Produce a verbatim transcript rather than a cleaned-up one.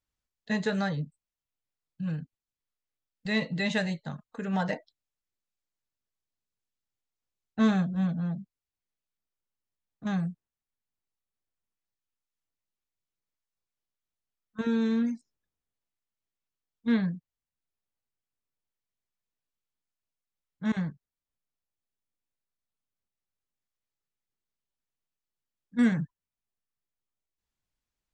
で、じゃあ何？うん。で、電車で行ったの？車で？うん、うん、うん。うん。うーん。うん。うん。うん。